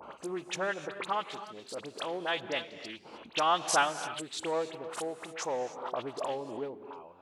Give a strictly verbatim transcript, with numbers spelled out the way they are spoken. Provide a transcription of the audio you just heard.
the return of the consciousness of his own identity, John found him restored to the full control of his own willpower.